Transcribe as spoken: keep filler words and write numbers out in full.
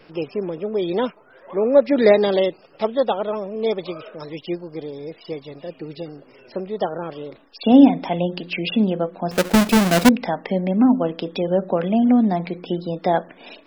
대신 뭐 좀 이나 롱업 줄 내나래 탑저다랑 내버지 아주 지구 그래 시전다 두전 섬주다랑래 신야 탈랭기 주신이바 콘서 콘팅 마름타 페메마 월기 대외 콜랭로 나규 티긴다